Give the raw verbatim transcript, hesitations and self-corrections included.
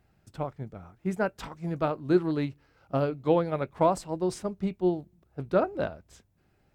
he's talking about. He's not talking about literally uh, going on a cross, although some people have done that.